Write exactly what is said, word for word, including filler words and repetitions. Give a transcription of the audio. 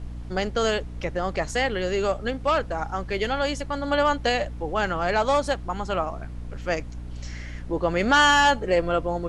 momento de que tengo que hacerlo. Yo digo, no importa, aunque yo no lo hice cuando me levanté, pues bueno, era doce, vamos a hacerlo ahora. Perfecto. Busco mi mat, me lo pongo muy